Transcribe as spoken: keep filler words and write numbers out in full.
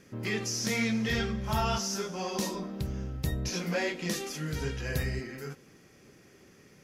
It seemed impossible to make it through the day.